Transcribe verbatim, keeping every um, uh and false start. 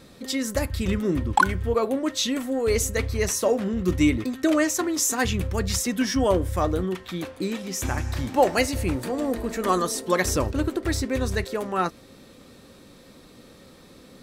daquele mundo. E por algum motivo, esse daqui é só o mundo dele. Então essa mensagem pode ser do João, falando que ele está aqui. Bom, mas enfim, vamos continuar a nossa exploração. Pelo que eu tô percebendo, essa daqui é uma...